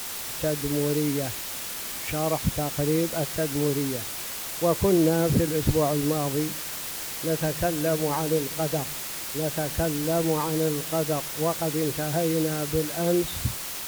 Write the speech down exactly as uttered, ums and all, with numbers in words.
التدمورية، شرح تقريب التدمورية. وكنا في الأسبوع الماضي نتكلم عن القدر نتكلم عن القدر وقد انتهينا بالأمس